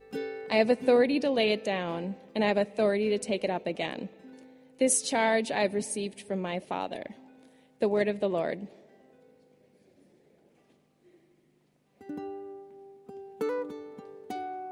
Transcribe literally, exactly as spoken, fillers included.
I have authority to lay it down, and I have authority to take it up again. This charge I have received from my Father. The word of the Lord.